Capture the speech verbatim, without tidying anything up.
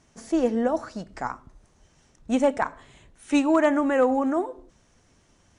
Sí, es lógica. Dice acá, figura número uno,